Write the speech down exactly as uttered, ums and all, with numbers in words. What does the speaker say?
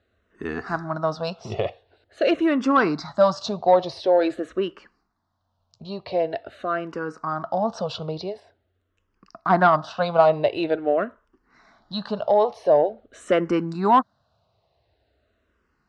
Yeah. Having one of those weeks. Yeah. So if you enjoyed those two gorgeous stories this week, you can find us on all social medias. I know I'm streamlining it even more. You can also send in your